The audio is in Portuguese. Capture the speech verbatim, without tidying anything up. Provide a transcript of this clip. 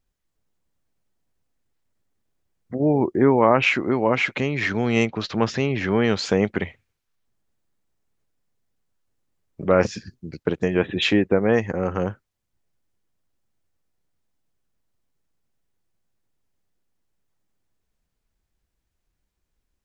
Pô, eu acho, eu acho que é em junho, hein? Costuma ser em junho sempre. Vai, assi- pretende assistir também? Aham.